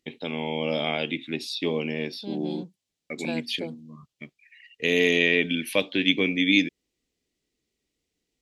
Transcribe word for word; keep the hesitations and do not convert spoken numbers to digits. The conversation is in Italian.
mettano la riflessione sulla Mh-mh. condizione Certo. umana. E il fatto di condividere